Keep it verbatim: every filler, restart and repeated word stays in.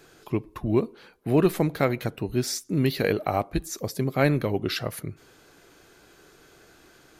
Die Skulptur wurde vom Karikaturisten Michael Apitz aus dem Rheingau geschaffen.